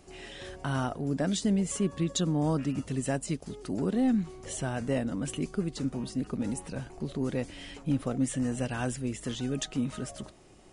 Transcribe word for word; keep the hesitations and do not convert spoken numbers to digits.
A u današnjoj emisiji pričamo o digitalizaciji kulture sa Dejanom Maslikovićem, pomoćnikom ministra kulture i informisanja za razvoj i istraživačke infrastrukture